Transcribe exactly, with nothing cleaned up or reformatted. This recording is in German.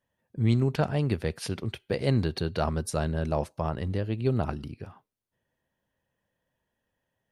Minute eingewechselt und beendete damit seine Laufbahn in der Regionalliga.